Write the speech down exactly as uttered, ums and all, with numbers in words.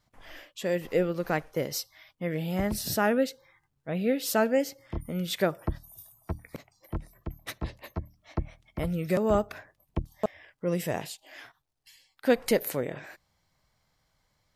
So it, it would look like this. You have your hands sideways, right here, sideways, and you just go. And you go up really fast. Quick tip for you.